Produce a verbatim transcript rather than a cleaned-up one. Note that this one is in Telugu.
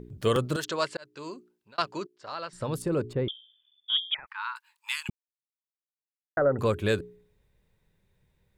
దురదృష్టవశాత్తు నాకు చాలా సమస్యలొచ్చాయి, ఇంకా నేను చేయాలనుకోవట్లేదు.